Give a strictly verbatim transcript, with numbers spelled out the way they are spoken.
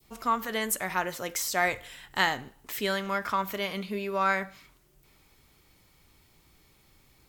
confidence or how to like start um, feeling more confident in who you are.